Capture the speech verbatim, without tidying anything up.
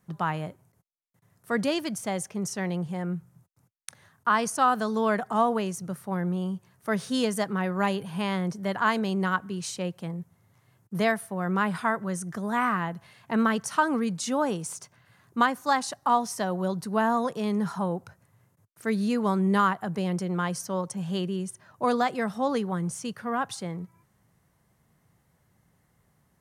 by it. For David says concerning him, I saw the Lord always before me, for he is at my right hand, that I may not be shaken. Therefore my heart was glad, and my tongue rejoiced. My flesh also will dwell in hope, for you will not abandon my soul to Hades, or let your Holy One see corruption.